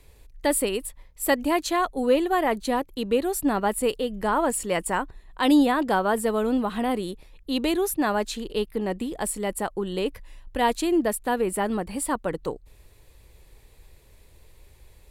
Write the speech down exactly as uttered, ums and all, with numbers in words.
तसेच सध्याच्या उएल्वा राज्यात इबेरोस नावाचे एक गाव असल्याचा आणि या गावाजवळून वाहणारी इबेरुस नावाची एक नदी असल्याचा उल्लेख प्राचीन दस्तावेजांमध्ये सापडतो.